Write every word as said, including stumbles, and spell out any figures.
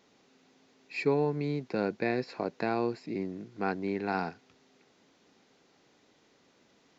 show me the best hotels in Manila